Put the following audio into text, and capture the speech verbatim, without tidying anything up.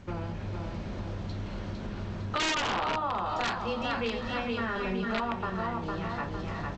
ก็จากที่ที่เรียนที่มามันก็ประมาณนี้ค่ะ